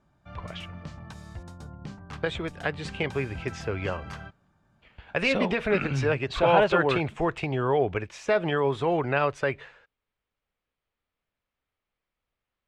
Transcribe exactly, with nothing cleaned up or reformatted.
question. Especially with, I just can't believe the kid's so young. I think so, it'd be different if it's like a twelve, so thirteen, fourteen-year-old, but it's seven-year-olds old, and now it's like,